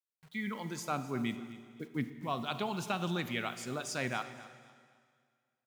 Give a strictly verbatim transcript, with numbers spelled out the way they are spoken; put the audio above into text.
Do you not understand women? With, with, well, I don't understand Olivia, actually. Let's say that.